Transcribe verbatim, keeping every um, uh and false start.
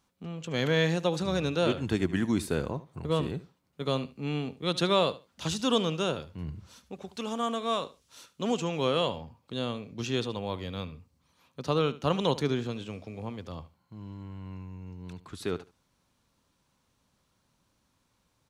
음, 좀 애매하다고 생각했는데 요즘 되게 밀고 있어요. 그러니까, 그러니까, 음, 그러니까 제가 다시 들었는데 음. 곡들 하나하나가 너무 좋은 거예요. 그냥 무시해서 넘어가기에는. 다들 다른 분들 어떻게 들으셨는지 좀 궁금합니다. 음, 글쎄요.